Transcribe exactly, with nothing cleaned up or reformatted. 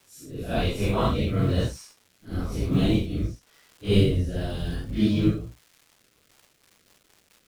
if I take one thing from this, and I'll take many things, is uh, be you.